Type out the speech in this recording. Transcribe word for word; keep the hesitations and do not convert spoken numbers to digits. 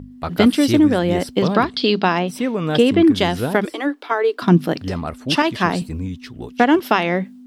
Adventures in Aurelia is brought to you by Gabe and Jeff from Inner Party Conflict, Chai Kai, Bread on Fire,